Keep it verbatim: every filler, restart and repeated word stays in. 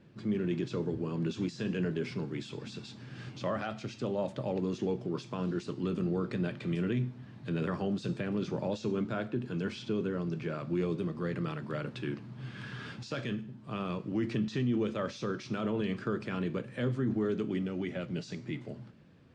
community gets overwhelmed is we send in additional resources. So our hats are still off to all of those local responders that live and work in that community, and that their homes and families were also impacted, and they're still there on the job. We owe them a great amount of gratitude. Second, uh, we continue with our search, not only in Kerr County, but everywhere that we know we have missing people.